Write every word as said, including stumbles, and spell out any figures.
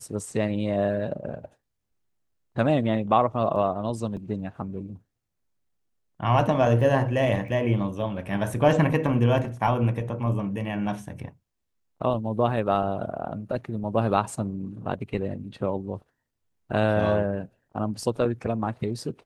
بس بس يعني آه، تمام يعني بعرف أ- انظم الدنيا الحمد لله. عامة بعد كده هتلاقي هتلاقي اللي ينظم لك يعني، بس كويس انك انت من دلوقتي بتتعود انك انت تنظم الدنيا لنفسك يعني. اه الموضوع هيبقى، أنا متأكد الموضوع هيبقى احسن بعد كده يعني ان شاء الله. ان شاء الله. آه انا انبسطت قوي بالكلام معاك يا يوسف.